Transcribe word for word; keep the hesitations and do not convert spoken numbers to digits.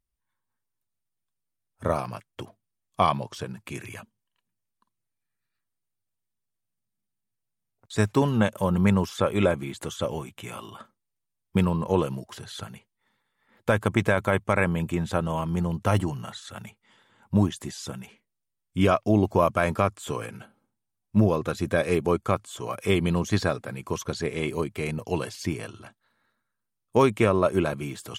Raamattu, Aamoksen kirja. Se tunne on minussa yläviistossa oikealla, minun olemuksessani, taikka pitää kai paremminkin sanoa minun tajunnassani, muistissani, ja ulkoapäin katsoen. Muualta sitä ei voi katsoa, ei minun sisältäni, koska se ei oikein ole siellä. Oikealla yläviistossa.